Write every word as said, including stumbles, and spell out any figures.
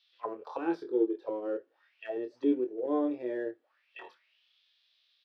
on classical guitar, and it's a dude with long hair. And